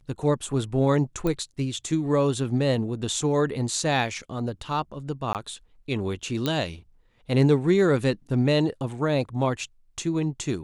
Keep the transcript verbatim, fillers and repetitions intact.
The corpse was borne twixt these two rows of men with the sword and sash on the top of the box in which he lay, and in the rear of it the men of rank marched two and two.